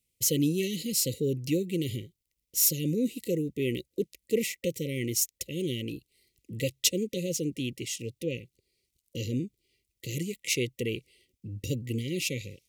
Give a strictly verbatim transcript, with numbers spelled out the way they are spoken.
सनीयाः सहोद्योगिनः सामूहिकरूपेण उत्कृष्टतराणि स्थानानि गच्छन्तः सन्ति इति श्रुत्वा अहं कार्यक्षेत्रे भग्नाशः